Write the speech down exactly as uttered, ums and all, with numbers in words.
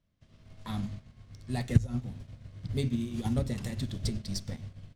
Um, like example, maybe you are not entitled to take this pen.